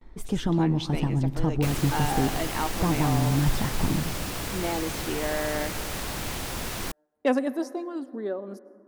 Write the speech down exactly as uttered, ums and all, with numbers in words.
است که شما مخاطبان تابو از می‌خواستید در برنامه مطرح کنید. Manosphere. Yeah, it's like if this thing was real